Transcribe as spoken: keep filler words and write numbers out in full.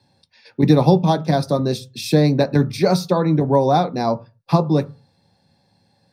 We did a whole podcast on this, saying that they're just starting to roll out now public